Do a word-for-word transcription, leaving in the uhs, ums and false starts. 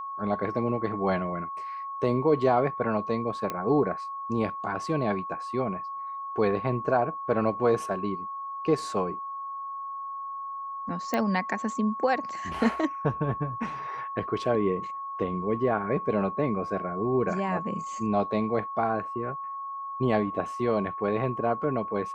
En la casa tengo uno que es bueno, bueno. Tengo llaves, pero no tengo cerraduras, ni espacio ni habitaciones. Puedes entrar, pero no puedes salir. ¿Qué soy? No sé, una casa sin puerta. Escucha bien. Tengo llaves, pero no tengo cerraduras. No, Llaves. no tengo espacio ni habitaciones. Puedes entrar, pero no puedes